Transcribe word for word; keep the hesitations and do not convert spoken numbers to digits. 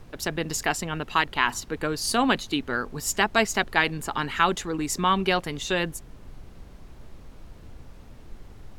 I've been discussing on the podcast, but goes so much deeper with step-by-step guidance on how to release mom guilt and shoulds,